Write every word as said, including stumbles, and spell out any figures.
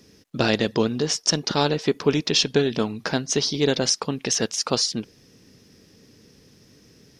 Bei der Bundeszentrale für politische Bildung kann sich jeder das Grundgesetz kostenlos